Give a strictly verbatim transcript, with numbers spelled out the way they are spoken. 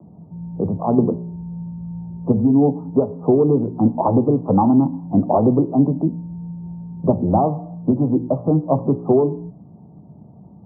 It is audible. Did you know your soul is an audible phenomena, an audible entity? That love, which is the essence of the soul,